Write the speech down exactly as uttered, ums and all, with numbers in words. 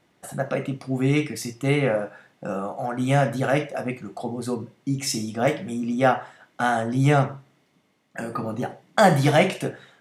Ça n'a pas été prouvé que c'était euh, euh, en lien direct avec le chromosome X et Y, mais il y a un lien, euh, comment dire, indirect